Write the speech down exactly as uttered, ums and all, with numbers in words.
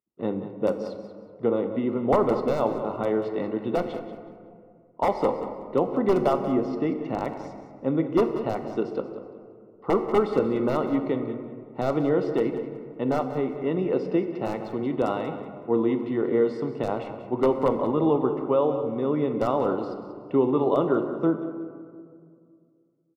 And that's going to be even more of us now with a higher standard deduction. Also, don't forget about the estate tax and the gift tax system. Per person, the amount you can have in your estate and not pay any estate tax when you die or leave to your heirs some cash will go from a little over twelve million dollars to a little under thirteen